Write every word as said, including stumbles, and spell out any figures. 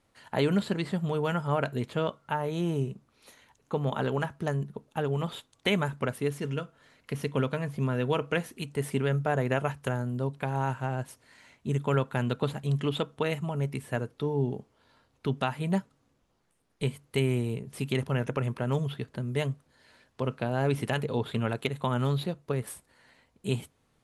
Hay unos servicios muy buenos ahora. De hecho, hay como algunas plan- algunos temas, por así decirlo, que se colocan encima de WordPress y te sirven para ir arrastrando cajas, ir colocando cosas. Incluso puedes monetizar tu, tu página, este, si quieres ponerle, por ejemplo, anuncios también por cada visitante, o si no la quieres con anuncios, pues